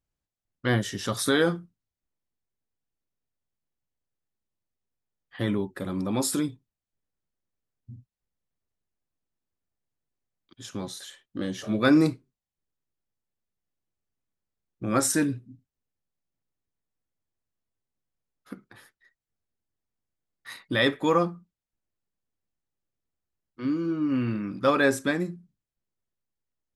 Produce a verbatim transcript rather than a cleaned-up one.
ماشي، شخصية. حلو الكلام ده، مصري؟ مش مصري. ماشي، مغني؟ ممثل؟ لعيب كرة؟ مم. دوري اسباني؟